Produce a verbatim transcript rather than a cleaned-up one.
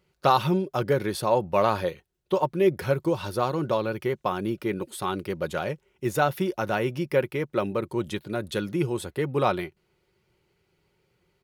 تاہم، اگر رساؤ بڑا ہے تو اپنے گھر کو ہزاروں ڈالر کے پانی کے نقصان کے بجائے اضافی ادائیگی کر کے پلمبر کو جتنا جلدی ہو سکے بلا لیں۔